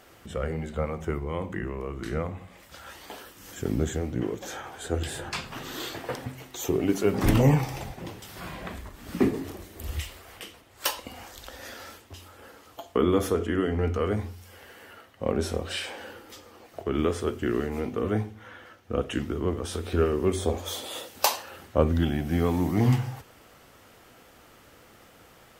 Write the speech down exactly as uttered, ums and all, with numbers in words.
საიმის განათება პირველადია. შემდეგ შემდივართ. ეს არის სველი წერტილი. ყველა საჭირო ინვენტარი არის სახში. ყველა საჭირო ინვენტარი რაც ჭირდება გასაქირავებელ სახლს. ადგილი იდეალური.